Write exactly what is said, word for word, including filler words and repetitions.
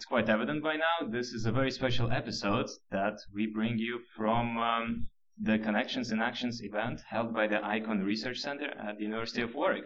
It's quite evident by now. This is a very special episode that we bring you from um, the Connections in Actions event held by the ICON Research Center at the University of Warwick.